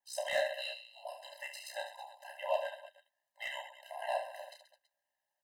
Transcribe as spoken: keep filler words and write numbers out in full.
సమయానికి మా అంతర్గత చేసిన ధన్యవాదాలు. మీరు